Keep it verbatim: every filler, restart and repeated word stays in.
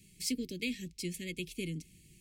お仕事で発注されてきてるん